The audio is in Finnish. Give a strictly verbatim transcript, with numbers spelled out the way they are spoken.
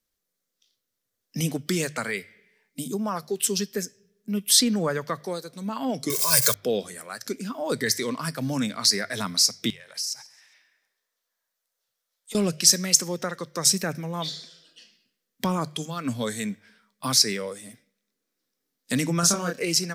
niin kuin Pietari, niin Jumala kutsuu sitten nyt sinua, joka koet, että no mä oon kyllä aika pohjalla. Että kyllä ihan oikeasti on aika moni asia elämässä pielessä. Jollekin se meistä voi tarkoittaa sitä, että me ollaan palattu vanhoihin asioihin. Ja niin kuin mä sanoin, että ei siinä